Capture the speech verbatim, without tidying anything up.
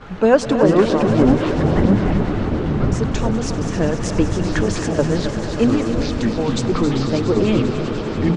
burst away from him, and Sir Thomas was heard speaking to a servant in the room towards the room they were in.